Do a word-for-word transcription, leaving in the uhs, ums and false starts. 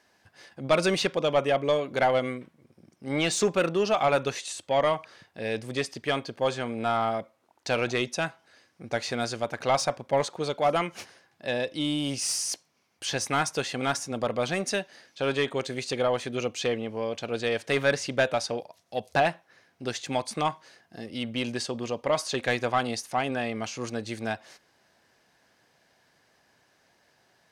Bardzo mi się podoba Diablo, grałem nie super dużo, ale dość sporo. dwudziesty piąty poziom na Czarodziejce, tak się nazywa ta klasa po polsku, zakładam. I szesnasty osiemnasty na Barbarzyńcy. Czarodziejku oczywiście grało się dużo przyjemniej, bo czarodzieje w tej wersji beta są O P dość mocno i buildy są dużo prostsze i kajtowanie jest fajne i masz różne dziwne